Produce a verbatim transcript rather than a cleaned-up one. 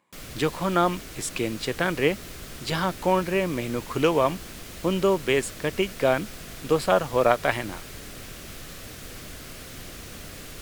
ᱡᱚᱠᱷᱚᱱ ᱟᱢ ᱥᱠᱮᱱ ᱪᱮᱛᱟᱱ ᱨᱮ ᱡᱟᱦᱟᱸ ᱠᱚᱬ ᱨᱮ ᱢᱮᱱᱩ ᱠᱷᱩᱞᱟᱹᱣᱟᱢ, ᱩᱱᱫᱚ ᱵᱮᱥ ᱠᱟᱹᱴᱤᱡ ᱜᱟᱱ ᱫᱚᱥᱟᱨ ᱦᱚᱨᱟ ᱛᱟᱦᱮᱱᱟ ᱾